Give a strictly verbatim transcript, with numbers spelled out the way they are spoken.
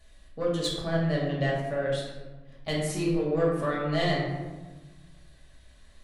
We'll just clem them to death first, and see who'll work for 'em then.